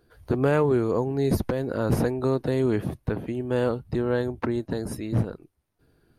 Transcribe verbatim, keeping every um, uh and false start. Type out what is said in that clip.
The male will only spend a single day with the female during breeding season.